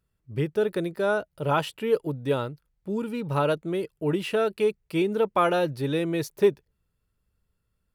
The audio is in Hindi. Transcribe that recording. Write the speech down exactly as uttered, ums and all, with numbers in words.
भितरकनिका राष्ट्रीय उद्यान पूर्वी भारत में ओडिशा के केंद्रपाड़ा जिले में स्थित